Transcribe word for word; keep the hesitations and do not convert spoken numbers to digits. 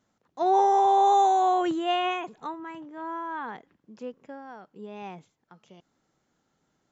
Oh yes! Oh my god! Jacob. Yes. Okay.